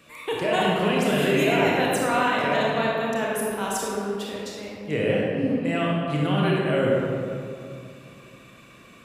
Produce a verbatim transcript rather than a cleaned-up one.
Down in Queensland, there you go. Yeah, that's right. Okay. My, my dad was a pastor of a little church there. Yeah. Now, United are